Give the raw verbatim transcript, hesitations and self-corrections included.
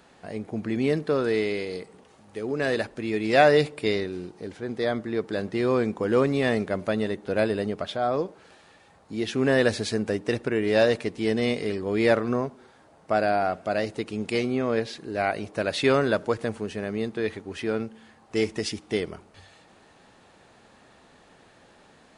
en cumplimiento de, de una de las prioridades que el, el Frente Amplio planteó en Colonia en campaña electoral el año pasado, y es una de las sesenta y tres prioridades que tiene el gobierno para, para este quinquenio, es la instalación, la puesta en funcionamiento y ejecución de este sistema.